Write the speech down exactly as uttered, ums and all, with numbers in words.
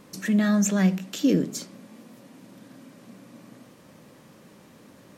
It's pronounced like cute.